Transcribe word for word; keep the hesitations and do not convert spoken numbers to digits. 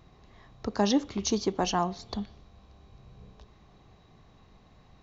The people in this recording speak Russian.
покажи включите пожалуйста